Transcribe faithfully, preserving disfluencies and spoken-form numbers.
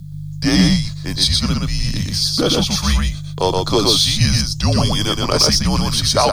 day, and she's gonna be a special treat, uh, because she is doing it. And when I say doing it, she's out